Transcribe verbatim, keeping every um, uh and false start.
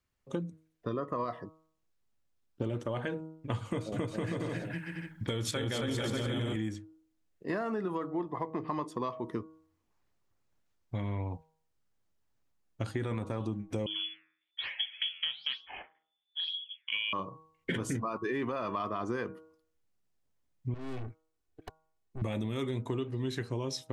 أعتقد. ثلاثة واحد. ثلاثة واحد. أنت بتشجع مين في الدوري الإنجليزي؟ يعني ليفربول بحكم محمد صلاح وكده. اه، أخيرا هتاخدوا الدوري. اه بس بعد ايه بقى؟ بعد عذاب. بعد ما يورجن كلوب مشي خلاص.